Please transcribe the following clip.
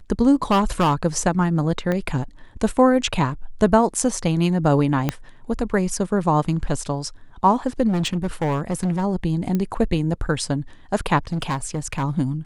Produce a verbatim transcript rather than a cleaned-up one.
the blue cloth frock of semi-military cut, the forage cap, the belt sustaining the Bowie knife, with a brace of revolving pistols, all have been mentioned before as enveloping and equipping the person of Captain Cassius Calhoun.